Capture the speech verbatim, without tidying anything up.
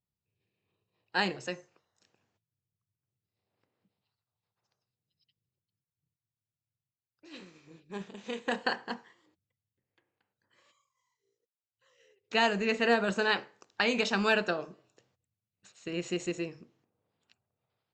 Ay, no sé. Claro, tiene que ser una persona, alguien que haya muerto. Sí, sí, sí, sí.